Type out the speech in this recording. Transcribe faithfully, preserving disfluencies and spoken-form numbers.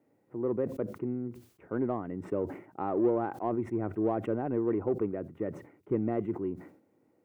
a little bit, but can turn it on. And so uh, we'll obviously have to watch on that, and everybody hoping that the Jets can magically